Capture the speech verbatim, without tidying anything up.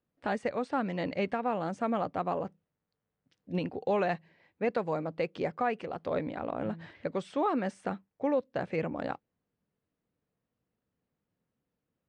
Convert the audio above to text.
tai se osaaminen ei tavallaan samalla tavalla niin kuin ole vetovoimatekijä kaikilla toimialoilla. Mm. Ja kun Suomessa kuluttajafirmoja